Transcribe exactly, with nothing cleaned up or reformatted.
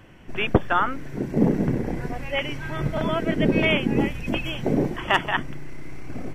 Deep sand? But there is sand all over the place. Are you kidding?